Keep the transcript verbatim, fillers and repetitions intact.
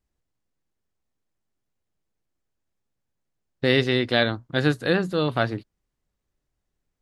Sí, sí, claro. Eso es, eso es todo fácil.